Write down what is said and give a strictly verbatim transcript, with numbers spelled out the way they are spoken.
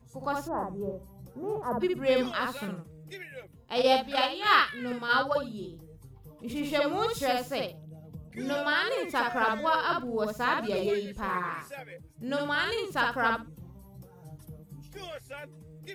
Kukosade ne abibrem aso. Eye biaya no ma woye. Nhwehwemu kyerese. No mani takrabwa abu wasabia ye pa. No mani takrab